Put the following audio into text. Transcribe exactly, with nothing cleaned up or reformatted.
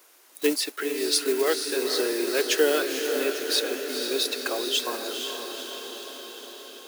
Lindsay previously worked as a lecturer in phonetics at University College London.